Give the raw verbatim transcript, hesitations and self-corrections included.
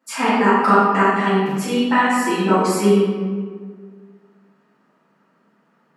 赤鱲角但係唔知巴士路線